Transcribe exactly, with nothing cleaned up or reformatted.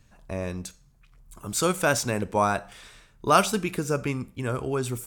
And I'm so fascinated by it, largely because I've been, you know, always